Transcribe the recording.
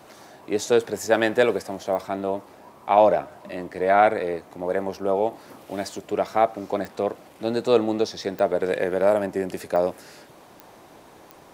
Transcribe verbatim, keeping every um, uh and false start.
Y esto es precisamente lo que estamos trabajando ahora, en crear, eh, como veremos luego, una estructura hub, un conector, donde todo el mundo se sienta verde, eh, verdaderamente identificado